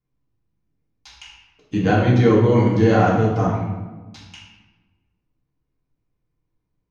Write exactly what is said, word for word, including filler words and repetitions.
Ìdá méjì ọgọ́rùn-ún jẹ́ àádọ́ta.